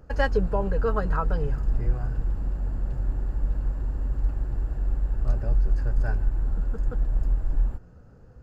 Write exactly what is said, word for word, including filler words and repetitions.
遮真崩的，搁翻头转去哦。对啊。花岛子车站。